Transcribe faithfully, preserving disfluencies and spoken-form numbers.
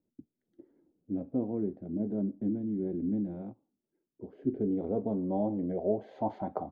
La parole est à Madame Emmanuelle Ménard, pour soutenir l'amendement numéro cent cinquante.